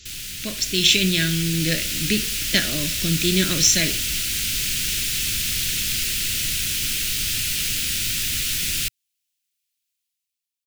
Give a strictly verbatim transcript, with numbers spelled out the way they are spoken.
pop station yang the big type of container outside.